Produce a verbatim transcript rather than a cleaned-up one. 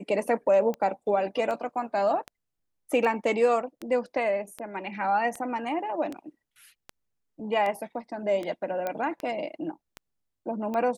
Si quiere se puede buscar cualquier otro contador. Si la anterior de ustedes se manejaba de esa manera, bueno, ya eso es cuestión de ella, pero de verdad que no. Los números